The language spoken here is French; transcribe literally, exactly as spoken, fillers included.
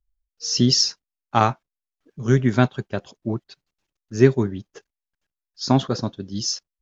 six A rue du vingt-quatre août, zéro huit, cent soixante-dix